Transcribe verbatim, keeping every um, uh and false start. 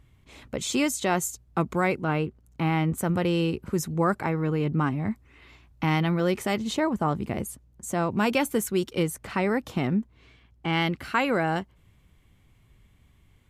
But she is just a bright light and somebody whose work I really admire. And I'm really excited to share with all of you guys. So my guest this week is Kyra Kim. And Kyra